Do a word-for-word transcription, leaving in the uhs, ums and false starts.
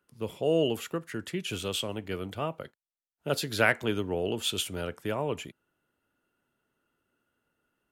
the whole of Scripture teaches us on a given topic. That's exactly the role of systematic theology.